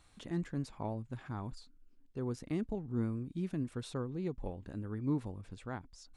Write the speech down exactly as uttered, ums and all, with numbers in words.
entrance hall of the house, there was ample room even for Sir Leopold and the removal of his wraps.